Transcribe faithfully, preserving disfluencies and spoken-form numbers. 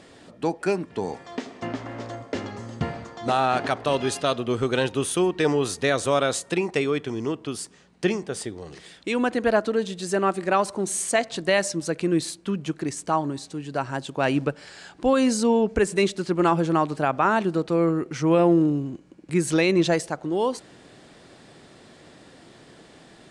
do canto. Na capital do estado do Rio Grande do Sul, temos dez horas, trinta e oito minutos, trinta segundos. E uma temperatura de dezenove graus com sete décimos aqui no Estúdio Cristal, no estúdio da Rádio Guaíba. Pois o presidente do Tribunal Regional do Trabalho, doutor João Ghislene, já está conosco.